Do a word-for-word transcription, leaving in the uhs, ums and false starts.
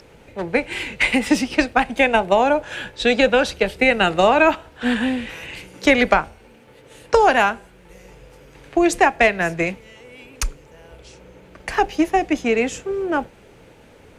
Εσύ είχες πάει και ένα δώρο, σου είχε δώσει και αυτή ένα δώρο mm-hmm. και λοιπά. Τώρα που είστε απέναντι, κάποιοι θα επιχειρήσουν να